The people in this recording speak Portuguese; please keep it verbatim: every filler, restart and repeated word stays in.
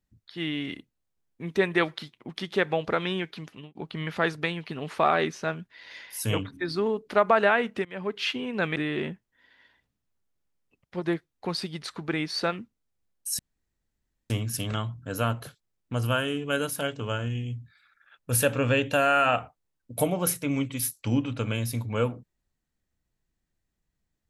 que entender o que, o que que é bom pra mim, o que, o que me faz bem, o que não faz, sabe? Eu Sim. preciso trabalhar e ter minha rotina, me- poder conseguir descobrir isso, sabe? Sim, sim, não. Exato. Mas vai, vai dar certo, vai. Você aproveita. Como você tem muito estudo também, assim como eu,